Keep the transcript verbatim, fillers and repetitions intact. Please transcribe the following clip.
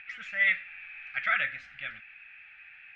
It's the save. I tried to get him.